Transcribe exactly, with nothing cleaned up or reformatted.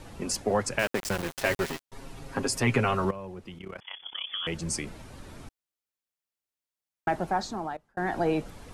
in sports ethics and integrity, and has taken on a role with the U S agency. My professional life currently